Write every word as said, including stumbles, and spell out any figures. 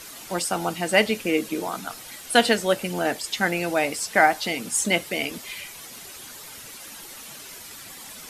or someone has educated you on them, such as licking lips, turning away, scratching, sniffing,